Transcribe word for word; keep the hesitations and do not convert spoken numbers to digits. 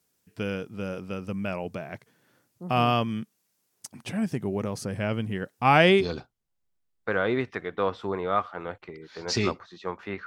the the the the metal back. Uh-huh. Um, I'm trying to think of what else I have in here. I. Pero ahí viste que todo sube y baja, no es que tenés sí. una posición fija.